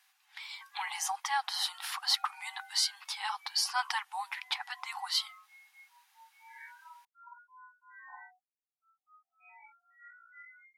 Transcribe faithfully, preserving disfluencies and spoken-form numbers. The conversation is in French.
On les enterre dans une fosse commune au cimetière de Saint-Alban du Cap des Rosiers.